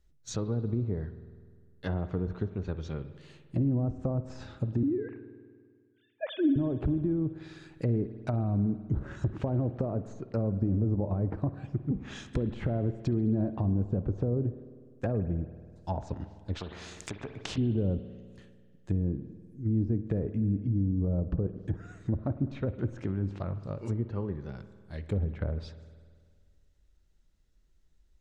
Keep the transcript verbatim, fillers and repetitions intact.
So glad to be here uh, for this Christmas episode. Any last thoughts of the year? No, can we do a um, final thoughts of the invisible icon, but Travis doing that on this episode? That would be awesome. Actually, cue the the music that you, you uh, put behind Travis giving his final thoughts. We could totally do that. All right, go ahead, Travis.